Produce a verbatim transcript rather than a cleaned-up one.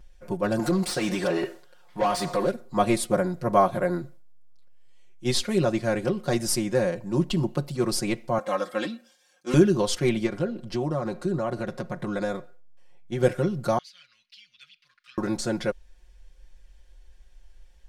வழங்கும் செய்திகள். வாசிப்பவர் மகேஸ்வரன் பிரபாகரன். இஸ்ரேல் அதிகாரிகள் கைது செய்த நூற்றி முப்பத்தி ஒரு செயற்பாட்டாளர்களில் ஏழு ஆஸ்திரேலியர்கள் ஜோர்டானுக்கு நாடு கடத்தப்பட்டுள்ளனர். இவர்கள் காசா நோக்கி உதவி பொருட்களுடன் சென்ற